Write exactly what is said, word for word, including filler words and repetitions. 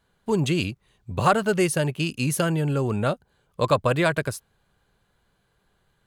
పుంజి భారతదేశానికి ఈశాన్యంలో ఉన్న ఒక పర్యాటక స్థలం.